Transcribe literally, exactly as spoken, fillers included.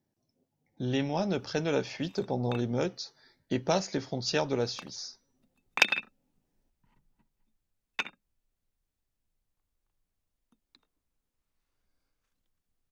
Les moines prennent la fuite pendant l'émeute et passent les frontières de la Suisse.